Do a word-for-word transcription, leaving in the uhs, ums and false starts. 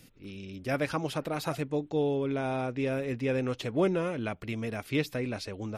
Y ya dejamos atrás hace poco la día, el día de Nochebuena, la primera fiesta y la segunda